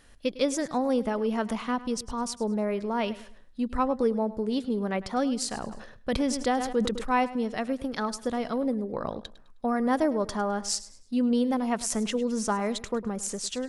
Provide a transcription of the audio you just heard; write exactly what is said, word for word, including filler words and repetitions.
It isn't only that we have the happiest possible married life, you probably won't believe me when I tell you so, but his death would deprive me of everything else that I own in the world. Or another will tell us, you mean that I have sensual desires toward my sister?